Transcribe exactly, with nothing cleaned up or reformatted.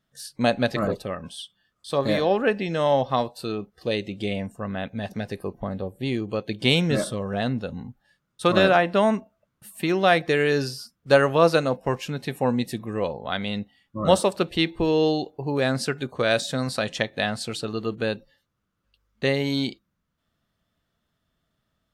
mathematical right. terms. So we yeah. already know how to play the game from a mathematical point of view, but the game is yeah. so random, so right. that I don't feel like there is there was an opportunity for me to grow. I mean, right. most of the people who answered the questions, I checked the answers a little bit. They